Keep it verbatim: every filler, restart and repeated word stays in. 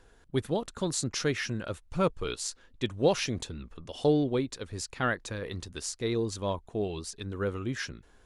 With what concentration of purpose did Washington put the whole weight of his character into the scales of our cause in the Revolution?